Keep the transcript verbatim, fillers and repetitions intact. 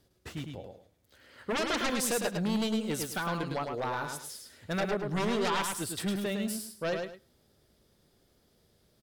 people. Remember how we said that meaning is found in what lasts? And that what really lasts is two things, right?